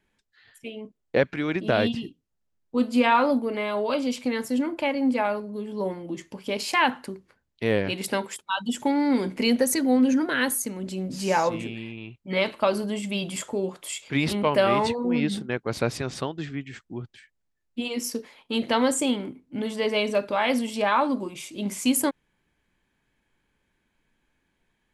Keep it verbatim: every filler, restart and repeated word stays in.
Sim. É prioridade. E o diálogo, né? Hoje as crianças não querem diálogos longos, porque é chato. É, Eles estão acostumados com trinta segundos no máximo de, de áudio, sim. né? Por causa dos vídeos curtos. Principalmente com Então, isso, né? Com essa ascensão dos vídeos curtos. isso. Então, assim, nos desenhos atuais, os diálogos em si são